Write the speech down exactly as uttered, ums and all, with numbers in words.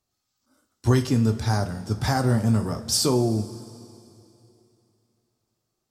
breaking the pattern. The pattern interrupts. So